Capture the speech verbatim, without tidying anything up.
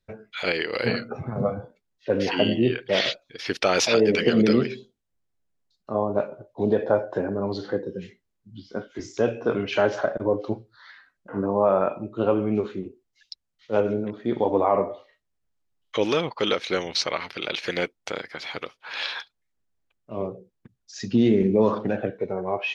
ايوه ايوه. سميح في حمدي ف في بتاع اسحاق أي ده فيلم جامد قوي. ليه. اه لا، الكوميديا بتاعت هنا رمزي في حتة تانية، بالذات بالذات مش عايز حق برضه، اللي هو ممكن غبي منه فيه، غبي منه فيه وأبو العربي. والله كل افلامه بصراحه في الالفينات كانت حلوه. اه، بس جه اللي هو في الآخر كده معرفش